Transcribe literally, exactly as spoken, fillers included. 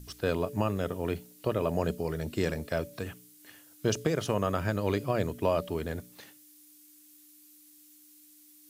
perusteella Manner oli todella monipuolinen kielenkäyttäjä. Myös persoonana hän oli ainutlaatuinen.